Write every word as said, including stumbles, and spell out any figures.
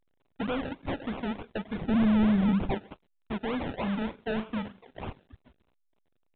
The basic purposes of the human immune test are based on these four principles.